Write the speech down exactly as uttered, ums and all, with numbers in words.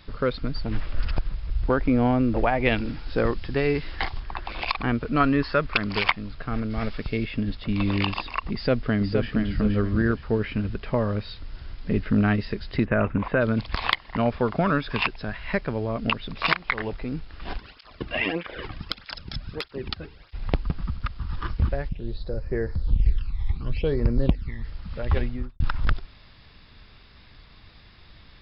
for Christmas. I'm working on the wagon. So today I'm putting on new subframe bushings. Common modification is to use the subframe bushings from the rear portion of the Taurus, made from ninety-six two thousand seven, in all four corners, because it's a heck of a lot more substantial looking than what they put factory stuff here. I'll show you in a minute here, but I gotta use